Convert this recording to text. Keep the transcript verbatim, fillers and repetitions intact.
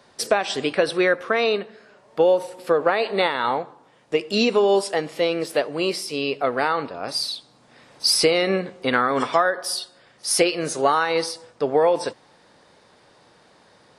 especially because we are praying both for right now, the evils and things that we see around us, sin in our own hearts, Satan's lies, the world's